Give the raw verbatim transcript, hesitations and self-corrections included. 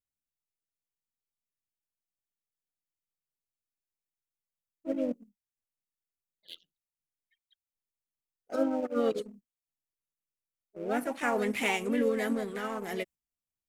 อืม เออ หรือว่ากะเพรามันแพงก็ไม่รู้นะเมืองนอกอะ เลย